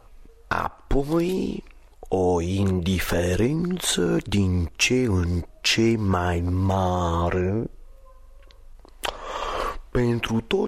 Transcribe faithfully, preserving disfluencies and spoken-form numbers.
Apoi o indifferență din ce în ce mai mare pentru tot